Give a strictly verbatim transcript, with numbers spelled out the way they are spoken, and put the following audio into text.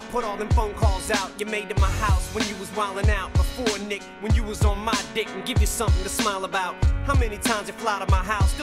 Put all them phone calls out you made to my house when you was wildin' out. Before, Nick, when you was on my dick, and give you something to smile about. How many times you fly to my house?